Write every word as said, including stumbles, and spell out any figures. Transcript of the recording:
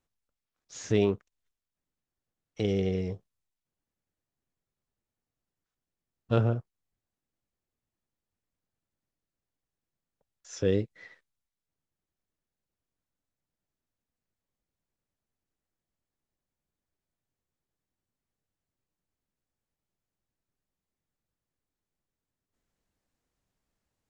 Sim. E... Aham, sei.